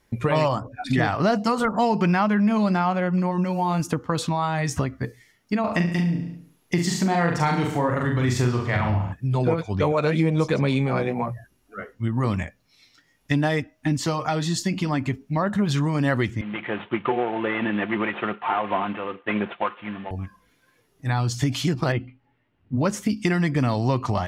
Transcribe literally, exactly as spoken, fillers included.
Oh, yeah, that, those are old, but now they're new, and now they're more nuanced, they're personalized, like the, you know, and, and it's just a matter of time before everybody says, okay, I don't want it. No more cold. Don't want to even look at my email anymore. Right, we ruin it. And I, and so I was just thinking, like, if marketers ruin everything because we go all in and everybody sort of piles on to the thing that's working in the moment. And I was thinking, like, what's the internet going to look like